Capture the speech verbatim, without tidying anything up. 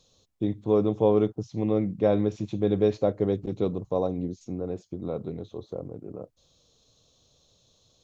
Pink Floyd'un favori kısmının gelmesi için beni beş dakika bekletiyordur falan gibisinden espriler dönüyor sosyal medyada.